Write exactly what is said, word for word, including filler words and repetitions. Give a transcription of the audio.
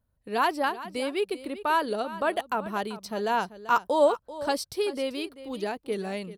राजा देवीक कृपा लऽ बड्ड आभारी छलाह आ ओ षष्ठी देवीक पूजा कयलनि।